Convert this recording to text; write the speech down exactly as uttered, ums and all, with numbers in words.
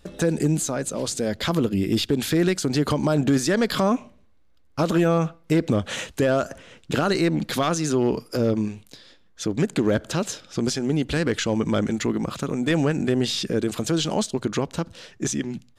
Ten Insights aus der Kavallerie. Ich bin Felix und hier kommt mein Deuxième Écran, Adrien Ebner, der gerade eben quasi so, ähm, so mitgerappt hat, so ein bisschen Mini-Playback-Show mit meinem Intro gemacht hat. Und in dem Moment, in dem ich äh, den französischen Ausdruck gedroppt habe, ist ihm